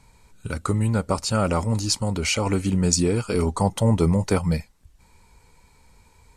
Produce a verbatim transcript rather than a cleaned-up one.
La commune appartient à l'arrondissement de Charleville-Mézières et au canton de Monthermé.